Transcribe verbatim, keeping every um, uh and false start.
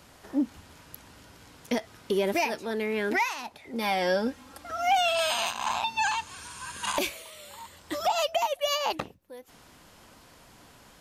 You gotta Red. flip one around. Red. No. Red. Red, red, red. Flip.